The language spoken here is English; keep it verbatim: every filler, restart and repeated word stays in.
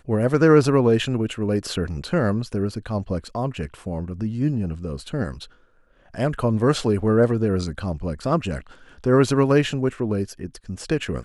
Wherever there is a relation which relates certain terms, there is a complex object formed of the union of those terms. And conversely, wherever there is a complex object, there is a relation which relates its constituents.